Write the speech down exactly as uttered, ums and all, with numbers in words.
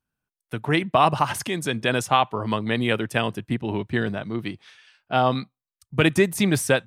the great Bob Hoskins and Dennis Hopper, among many other talented people who appear in that movie. Um, but it did seem to set